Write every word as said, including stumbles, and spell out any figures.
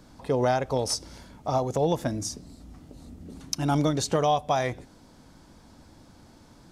kill radicals uh, with olefins. And I'm going to start off by